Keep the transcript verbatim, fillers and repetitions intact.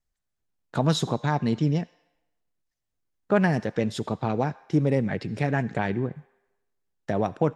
คำว่าสุขภาพในที่นี้ก็น่าจะเป็นสุขภาวะที่ไม่ได้หมายถึงแค่ด้านกายด้วยแต่ว่าโพช